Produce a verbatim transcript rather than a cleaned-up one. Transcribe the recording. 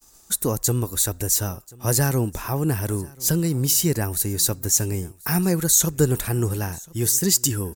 कस्तो अचम्मको शब्द छ। हजारौं भावनाहरू सँगै मिसिएर आउँछ यो शब्दसँगै। आमा एउटा शब्द नठान्नुहोला, यो सृष्टि हो।